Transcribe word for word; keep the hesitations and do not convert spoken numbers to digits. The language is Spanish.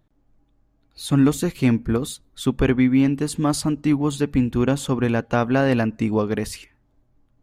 Son los ejemplos supervivientes más antiguos de pintura sobre la tabla de la antigua Grecia.